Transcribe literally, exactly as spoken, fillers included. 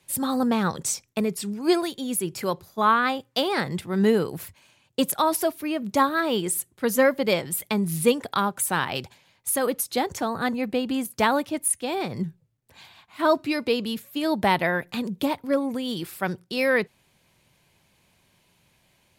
small amount, and it's really easy to apply and remove. It's also free of dyes, preservatives, and zinc oxide, so it's gentle on your baby's delicate skin. Help your baby feel better and get relief from irritation.